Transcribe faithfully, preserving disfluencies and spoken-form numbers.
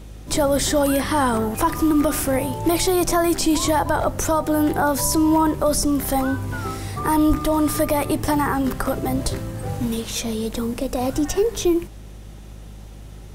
I will show you how. Fact number three. Make sure you tell your teacher about a problem of someone or something. And don't forget your planner and equipment. Make sure you don't get their detention.